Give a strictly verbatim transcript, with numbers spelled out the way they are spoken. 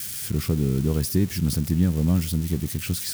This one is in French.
fait le choix de, de rester. Et puis je me sentais bien vraiment, je sentais qu'il y avait quelque chose qui